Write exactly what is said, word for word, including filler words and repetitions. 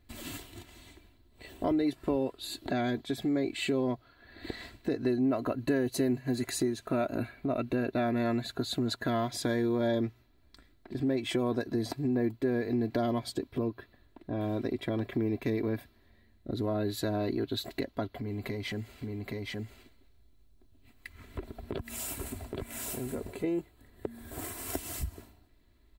On these ports, uh, just make sure that they've not got dirt in. As you can see, there's quite a lot of dirt down here on this customer's car, so um, just make sure that there's no dirt in the diagnostic plug uh, that you're trying to communicate with, otherwise uh, you'll just get bad communication. communication. We've got the key.